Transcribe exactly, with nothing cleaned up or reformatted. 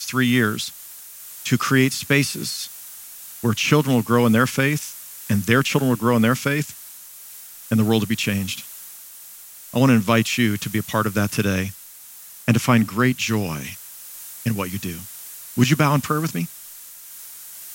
three years to create spaces where children will grow in their faith and their children will grow in their faith and the world will be changed. I want to invite you to be a part of that today and to find great joy in what you do. Would you bow in prayer with me?